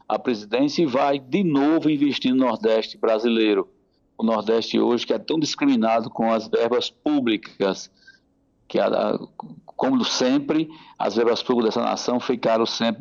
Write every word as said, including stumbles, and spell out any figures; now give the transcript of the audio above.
a presidência e vai de novo investir no Nordeste brasileiro. O Nordeste hoje que é tão discriminado com as verbas públicas, que como sempre, as verbas públicas dessa nação ficaram sempre